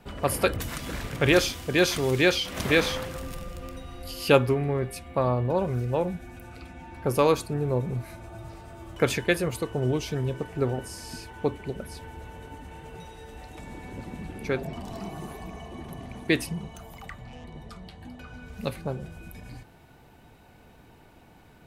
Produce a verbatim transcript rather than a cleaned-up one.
Отстой. Режь, режь его, режь, режь. Я думаю, типа, норм, не норм. Казалось, что не норм. Короче, к этим штукам лучше не подплывать. Подплывать. Что это? Петель. Нафиг надо.